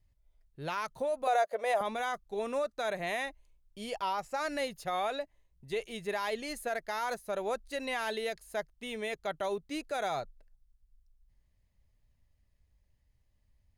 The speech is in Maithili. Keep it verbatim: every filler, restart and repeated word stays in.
लाखो बरखमे हमरा कोनो तरहेँ ई आशा नहि छल जे इजरायली सरकार सर्वोच्च न्यायालयक शक्तिमे कटौती करत।